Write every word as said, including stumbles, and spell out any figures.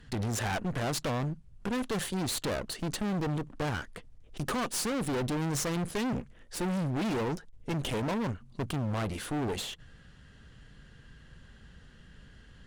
did his hat and passed on, but after a few steps he turned and looked back. He caught Sylvia doing the same thing, so he wheeled and came on, looking mighty foolish.